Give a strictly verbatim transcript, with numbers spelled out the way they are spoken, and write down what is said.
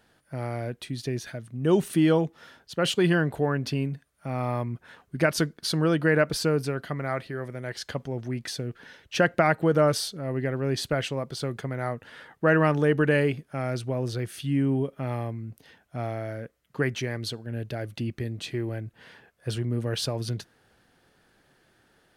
Uh, Tuesdays have no feel, especially here in quarantine. Um, we got some, some really great episodes that are coming out here over the next couple of weeks. So check back with us. Uh, we got a really special episode coming out right around Labor Day, uh, as well as a few um, uh, great jams that we're going to dive deep into. And as we move ourselves into